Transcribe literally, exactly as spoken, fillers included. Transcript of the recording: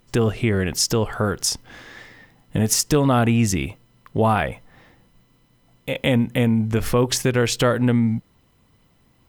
still here and it still hurts. And it's still not easy. Why? And and the folks that are starting to